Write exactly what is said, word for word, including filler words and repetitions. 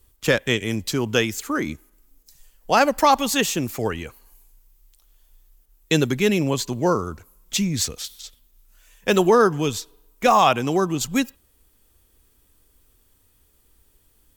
until day three. Well, I have a proposition for you. In the beginning was the Word, Jesus. And the Word was God, and the Word was with